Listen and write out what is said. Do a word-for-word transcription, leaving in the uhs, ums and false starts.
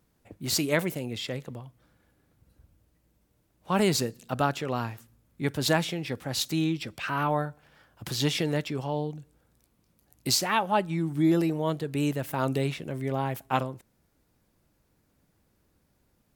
You see, everything is shakeable. What is it about your life? Your possessions, your prestige, your power, a position that you hold? Is that what you really want to be the foundation of your life? I don't